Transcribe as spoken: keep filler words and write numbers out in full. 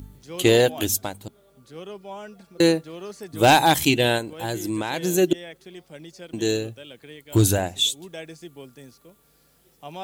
که قسمت ها و اخیراً از مرز گذشت.